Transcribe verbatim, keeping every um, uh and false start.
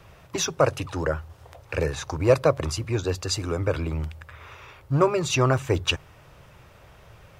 y su partitura, redescubierta a principios de este siglo en Berlín, no menciona fecha.